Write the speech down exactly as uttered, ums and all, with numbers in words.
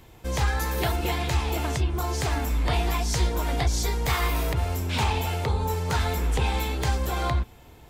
永远别放弃梦想，未来是我们的时代。嘿，不管天有多。